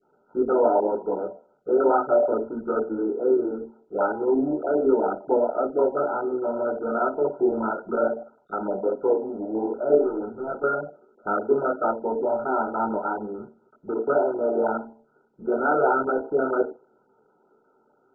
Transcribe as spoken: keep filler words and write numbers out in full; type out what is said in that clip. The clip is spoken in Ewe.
si be wòawɔ dɔ eye woaxe xɔtu dzɔdzɔe eye wòanyo wu eye wòakpɔ egbɔ be aminɔnɔdzɔla ƒe ƒome kple amegbetɔ bubuwo eye wòhiã be hadometakpɔkpɔ hã nanɔ anyi. Dokpe enelia, dzɔna le ame sia ame